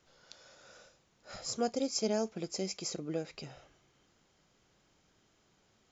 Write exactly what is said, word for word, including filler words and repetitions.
смотреть сериал полицейский с рублевки